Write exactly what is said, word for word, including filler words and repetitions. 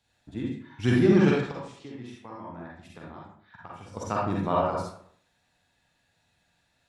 że wiemy, że ktoś kiedyś kłamał na jakiś temat, a przez ostatnie dwa lata